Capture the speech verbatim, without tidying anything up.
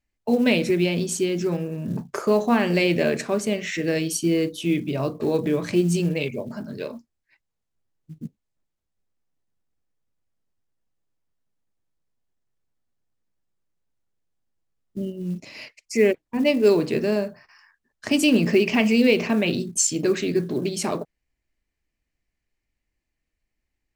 欧美这边一些这种科幻类的、超现实的一些剧比较多，比如《黑镜》那种，可能就嗯，是它那个，我觉得《黑镜》你可以看，是因为它每一集都是一个独立小故